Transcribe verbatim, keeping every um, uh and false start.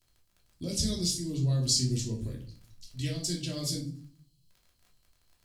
Let's hit on the Steelers wide receivers real quick. Deontay Johnson